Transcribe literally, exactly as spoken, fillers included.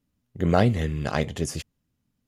Gemeinhin eignet es sich